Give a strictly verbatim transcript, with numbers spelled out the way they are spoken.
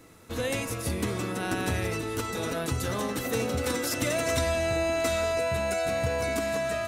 Place to hide, but I don't think I'm scared.